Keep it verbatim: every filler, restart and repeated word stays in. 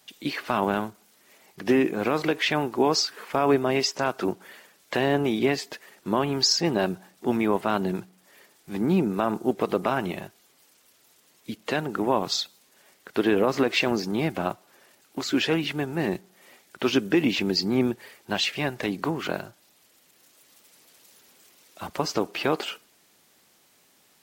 i chwałę. Gdy rozległ się głos chwały majestatu, ten jest moim Synem umiłowanym, w nim mam upodobanie. I ten głos, który rozległ się z nieba, usłyszeliśmy my, którzy byliśmy z nim na świętej górze. Apostoł Piotr